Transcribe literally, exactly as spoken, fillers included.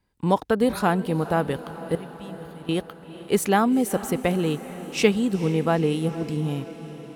مقتدر خان کے مطابق ربی و خریق اسلام میں سب سے پہلے شہید ہونے والے یہودی ہیں۔